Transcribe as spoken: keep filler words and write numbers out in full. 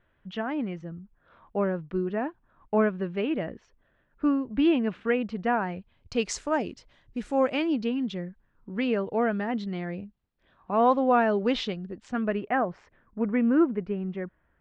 Jainism, or of Buddha, or of the Vedas, who, being afraid to die, takes flight before any danger, real or imaginary, all the while wishing that somebody else would remove the danger